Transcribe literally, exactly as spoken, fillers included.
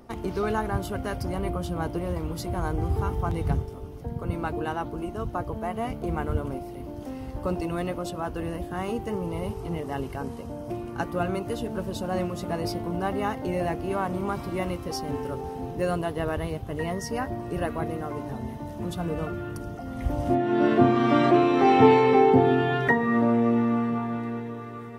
Y tuve la gran suerte de estudiar en el Conservatorio de Música de Andújar Juan de Castro, con Inmaculada Pulido, Paco Pérez y Manolo Mestre. Continué en el Conservatorio de Jaén y terminé en el de Alicante. Actualmente soy profesora de música de secundaria y desde aquí os animo a estudiar en este centro, de donde os llevaréis experiencias y recuerdos inolvidables. Un saludo.